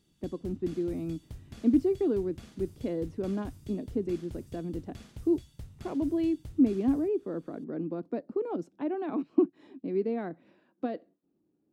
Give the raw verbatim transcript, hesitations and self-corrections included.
that Brooklyn's been doing, in particular with, with kids who I'm not, you know, kids ages like seven to ten, who probably maybe not ready for a Fred Rudden book, but who knows? I don't know. Maybe they are. But